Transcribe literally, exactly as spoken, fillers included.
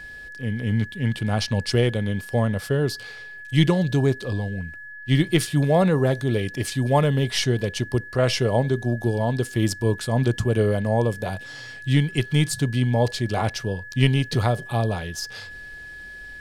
in, in international trade and in foreign affairs, you don't do it alone. You, if you want to regulate, if you want to make sure that you put pressure on the Google, on the Facebooks, on the Twitter and all of that, you, it needs to be multilateral. You need to have allies.